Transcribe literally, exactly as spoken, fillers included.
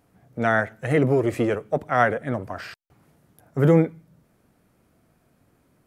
naar een heleboel rivieren op aarde en op Mars. We doen